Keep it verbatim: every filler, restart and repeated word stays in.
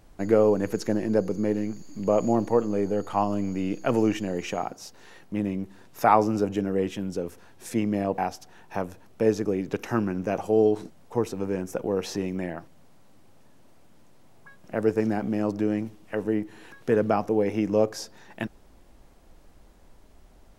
go and if it's going to end up with mating, but more importantly, they're calling the evolutionary shots, meaning thousands of generations of female past have basically determined that whole course of events that we're seeing there. Everything that male's doing, every bit about the way he looks, and